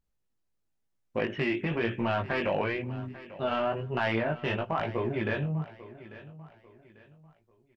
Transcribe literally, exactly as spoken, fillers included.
Vậy thì cái việc mà thay đổi ờ, này á, thì nó có ảnh hưởng gì đến